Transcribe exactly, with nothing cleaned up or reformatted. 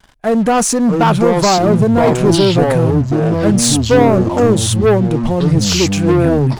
And thus in battle vile the knight was overcome, and spawn all swarmed upon his glittering helmet.